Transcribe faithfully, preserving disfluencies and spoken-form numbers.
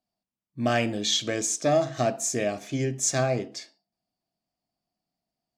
Meine Schwester hat sehr viel Zeit.